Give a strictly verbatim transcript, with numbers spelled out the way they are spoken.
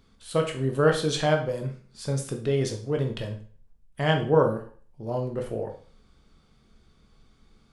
Such reverses have been since the days of Whittington, and were long before.